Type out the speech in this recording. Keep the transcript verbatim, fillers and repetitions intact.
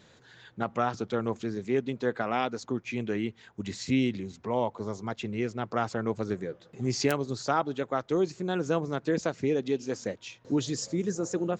na Praça do Arnolfo de Azevedo, intercaladas, curtindo aí o desfile, os blocos, as matinês na Praça Arnolfo Azevedo. Iniciamos no sábado, dia quatorze, e finalizamos na terça-feira, dia dezessete. Os desfiles da segunda